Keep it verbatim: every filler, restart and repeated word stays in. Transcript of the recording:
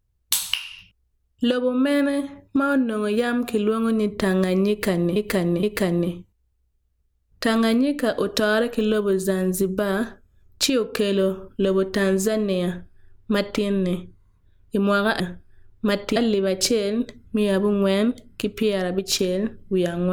Lobo mene ma onongo yam kilwongo ni Tanganyika-ni. Tanganyika otore ki lobo Zanzibar ci okelo lobo Tanzania matin-ni i mwaka alip acel mia abungwen ki pyera abicel wiye angwen.